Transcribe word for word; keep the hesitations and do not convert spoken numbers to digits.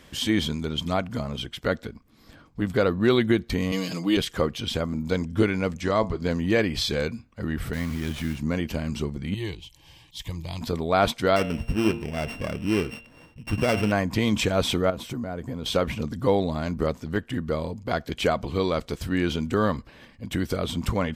season that has not gone as expected. We've got a really good team, and we as coaches haven't done a good enough job with them yet, he said, a refrain he has used many times over the years. It's come down to the last drive and three of the last five years. In two thousand nineteen, Chaz Surratt's dramatic interception at the goal line brought the victory bell back to Chapel Hill after three years in Durham. In two thousand twenty,